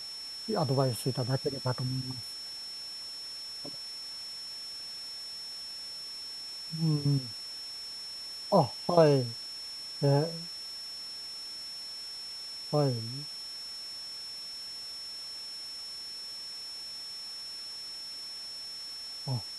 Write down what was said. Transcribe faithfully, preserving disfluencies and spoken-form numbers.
アドバイスいただければと思います。うん。あ、はい。え、はい。あ、